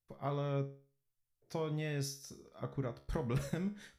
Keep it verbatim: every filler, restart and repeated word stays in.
ale to nie jest akurat problem,